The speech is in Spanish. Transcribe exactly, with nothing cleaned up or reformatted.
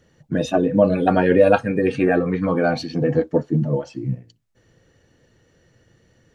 Me sale, bueno, la mayoría de la gente elegiría lo mismo, que eran sesenta y tres por ciento, algo así.